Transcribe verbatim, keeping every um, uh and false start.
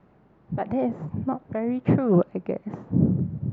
But that is not very true, I guess.